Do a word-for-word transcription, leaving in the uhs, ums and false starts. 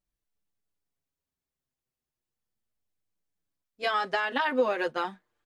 Ya derler bu arada.